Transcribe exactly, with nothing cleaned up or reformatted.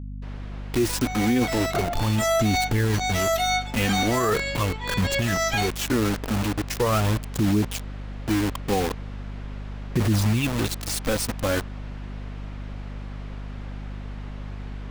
disagreeable complaint be spared me, and more of contempt be assured under the tribe to which we look forward. It is needless to specify